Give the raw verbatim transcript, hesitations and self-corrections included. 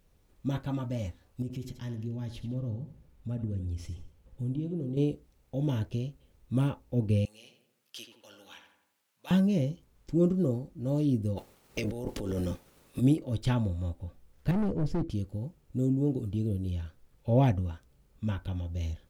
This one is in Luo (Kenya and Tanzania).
maka maber nikech an gi wach moro madwa nyisi. Ondiegno ne omake ma ogeng'e kik olwar. Bang'e thuondno noidho e bor polono mi ochamo moko. Kane osetieko noluongo ondiegno niya, owadwa maka maber.